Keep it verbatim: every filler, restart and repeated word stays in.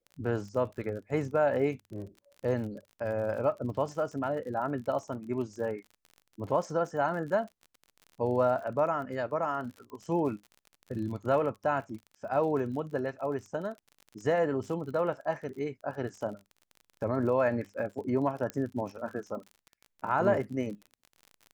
بالظبط كده، بحيث بقى ايه مم. ان آه ر- متوسط راس المال العامل ده اصلا نجيبه ازاي. متوسط راس العامل ده هو عباره عن ايه؟ عباره عن الاصول المتداوله بتاعتي في اول المده اللي هي في اول السنه، زائد الاصول المتداوله في اخر ايه، في اخر السنه. تمام، اللي هو يعني في في يوم واحد وثلاثين اتناشر اخر السنه، على مم. اتنين.